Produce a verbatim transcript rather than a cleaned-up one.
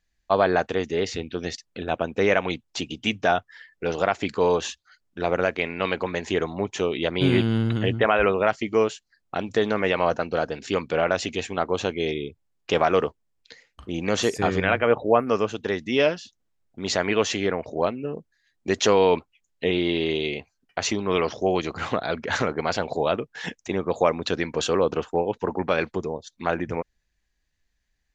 jugaba en la tres D S, entonces la pantalla era muy chiquitita, los gráficos, la verdad que no me convencieron mucho y a mí el Mm, tema de los gráficos antes no me llamaba tanto la atención, pero ahora sí que es una cosa que, que valoro. Y no sé, al final sí. acabé jugando dos o tres días, mis amigos siguieron jugando, de hecho eh, ha sido uno de los juegos, yo creo, al que- a lo que más han jugado. He tenido que jugar mucho tiempo solo a otros juegos por culpa del puto maldito